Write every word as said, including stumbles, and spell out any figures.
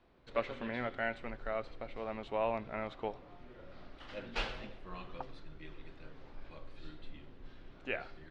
Special for me. My parents were in the crowd, so special for them as well, and, and it was cool. And I think Voronkov was going to be able to get that puck through to you. Yeah.